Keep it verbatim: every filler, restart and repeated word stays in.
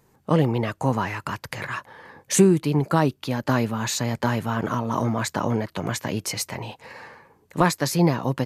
Olin minä kova ja katkera. Syytin kaikkia taivaassa ja taivaan alla omasta onnettomasta itsestäni. Vasta sinä opetit